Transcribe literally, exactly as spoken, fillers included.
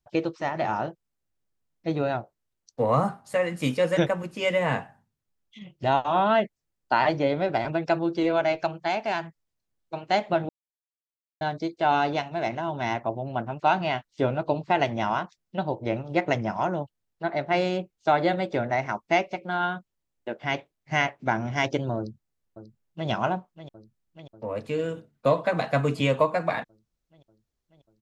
ký túc xá để ở. Thấy vui không? Ủa sao lại chỉ cho dân Campuchia đấy à? Đó, tại vì mấy bạn bên Campuchia qua đây công tác á anh, công tác bên nên chỉ cho dân mấy bạn đó không mà, còn bọn mình không có nha. Trường nó cũng khá là nhỏ, nó thuộc dạng rất là nhỏ luôn. Nó em thấy so với mấy trường đại học khác chắc nó được hai hai bằng hai trên mười. Nó nhỏ lắm, nó nhỏ, nó nhỏ, Ủa chứ có các bạn Campuchia có các bạn nó nhỏ, nó nhỏ.